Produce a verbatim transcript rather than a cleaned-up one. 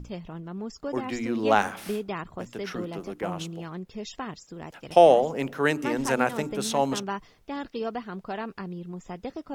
تهران و مسکو در سوریه به درخواست دولت قانونی آن کشور صورت گرفته است. Paul in Corinthians, and I think the psalmist, در غیاب همکارم امیر مصدق